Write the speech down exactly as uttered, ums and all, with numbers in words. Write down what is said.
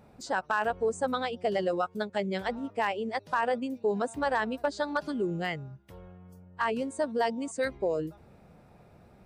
siya para po sa mga ikalalawak ng kanyang adhikain at para din po mas marami pa siyang matulungan. Ayon sa vlog ni Sir Paul,